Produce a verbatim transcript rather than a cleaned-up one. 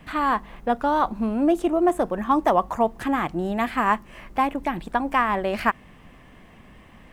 ค่ะแล้วก็ไม่คิดว่ามาเสิร์ฟบนห้องแต่ว่าครบขนาดนี้นะคะได้ทุกอย่างที่ต้องการเลยค่ะ